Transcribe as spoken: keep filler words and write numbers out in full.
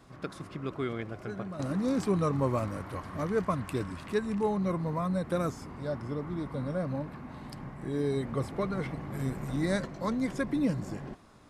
Taksówki blokują jednak ten parking. Nie jest unormowane to. A wie pan kiedyś. Kiedyś było unormowane, teraz jak zrobili ten remont, yy, gospodarz, yy, je, on nie chce pieniędzy.